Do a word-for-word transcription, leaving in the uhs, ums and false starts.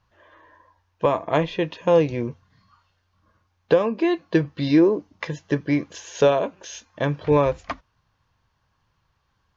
But I should tell you, don't get Dubuque, cause Dubuque sucks, and plus,